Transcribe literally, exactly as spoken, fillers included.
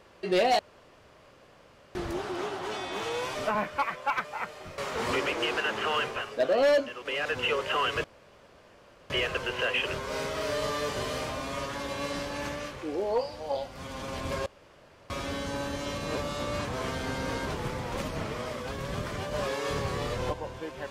We've been given a time. It'll be added to your time at the end of the session. Whoa. I've got two